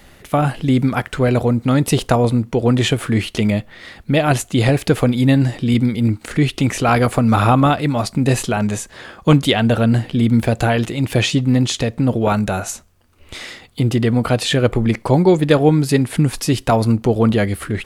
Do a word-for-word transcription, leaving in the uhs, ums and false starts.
Etwa leben aktuell rund neunzigtausend burundische Flüchtlinge. Mehr als die Hälfte von ihnen leben im Flüchtlingslager von Mahama im Osten des Landes und die anderen leben verteilt in verschiedenen Städten Ruandas. In die Demokratische Republik Kongo wiederum sind fünfzigtausend Burundier geflüchtet.